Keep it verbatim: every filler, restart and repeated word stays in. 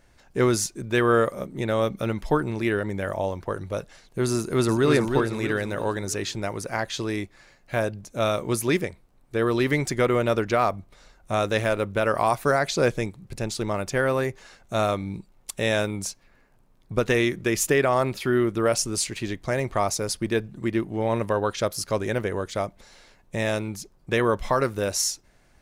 It was, they were, you know, an important leader. I mean, they're all important, but there was, a, it was a really was important a really leader in their organization that was actually had, uh, was leaving. They were leaving to go to another job. Uh, they had a better offer, actually, I think potentially monetarily. Um, and, but they, they stayed on through the rest of the strategic planning process. We did, we do, one of our workshops is called the Innovate Workshop, and they were a part of this